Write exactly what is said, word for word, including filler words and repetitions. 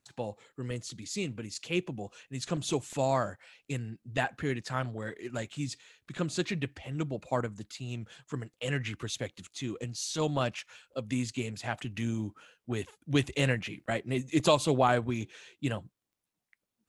basketball remains to be seen, but he's capable, and he's come so far in that period of time where it, like he's become such a dependable part of the team from an energy perspective too. And so much of these games have to do with with energy, right? And it, it's also why we, you know,